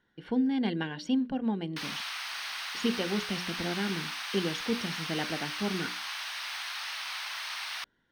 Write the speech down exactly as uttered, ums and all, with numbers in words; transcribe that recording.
Difunden el magazine por momentos. Si te gusta este programa y lo escuchas desde la plataforma